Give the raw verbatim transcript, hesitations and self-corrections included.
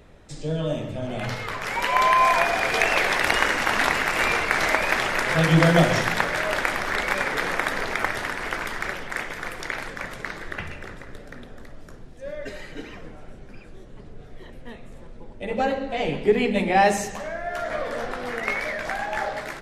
Sterling coming up. Thank you very much. Anybody? Hey, good evening, guys.